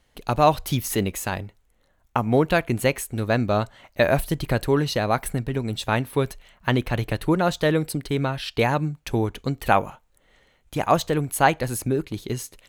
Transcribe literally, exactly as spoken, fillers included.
aber auch tiefsinnig sein. Am Montag, den sechsten November, eröffnet die katholische Erwachsenenbildung in Schweinfurt eine Karikaturenausstellung zum Thema Sterben, Tod und Trauer. Die Ausstellung zeigt, dass es möglich ist,